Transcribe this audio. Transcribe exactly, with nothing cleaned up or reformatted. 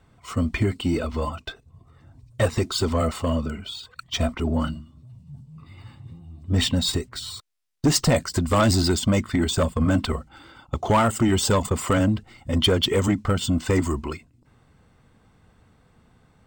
From Pirkei Avot, Ethics of Our Fathers, Chapter one. Mishnah six. This text advises us make for yourself a mentor, acquire for yourself a friend, and judge every person favorably.